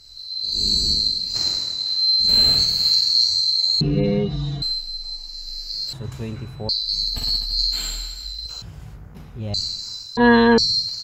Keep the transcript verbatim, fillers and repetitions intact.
Yes. So twenty-four. Yeah. Uh,